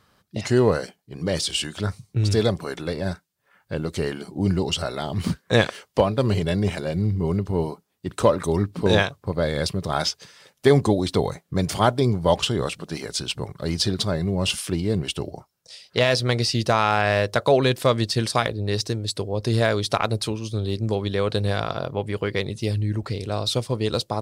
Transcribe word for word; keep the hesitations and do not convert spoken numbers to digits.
I ja. køber en masse cykler, mm. stiller dem på et lager af lokale uden lås og alarm, ja. bonder med hinanden i halvanden måned på et koldt gulv på, ja. på hver jeres madras. Det er jo en god historie, men forretningen vokser jo også på det her tidspunkt, og I tiltrækker nu også flere investorer. Ja, altså man kan sige, der, der går lidt før vi tiltrækker de næste investorer. Det her er jo i starten af to tusind nitten, hvor vi laver den her, hvor vi rykker ind i de her nye lokaler, og så får vi ellers bare